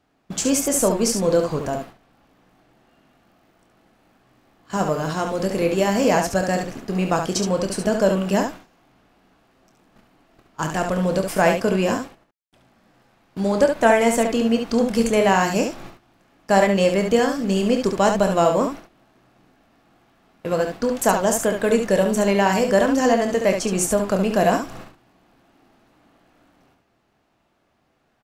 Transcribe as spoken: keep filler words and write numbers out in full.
पंचवीस ते सव्वीस मोदक होतात। हा बघा, हा मोदक रेडी आहे। याच प्रकारे तुम्ही बाकीचे मोदक सुद्धा करून घ्या। आता आपण मोदक फ्राय करूया। मोदक तळण्यासाठी मी तूप घेतलेला आहे, कारण नैवेद्य नेहमी तुपात बनवावं। हे बघा, तूप चांगलाच कडकडीत गरम झालेला आहे। गरम झाल्यानंतर त्याची विस्तव कमी करा।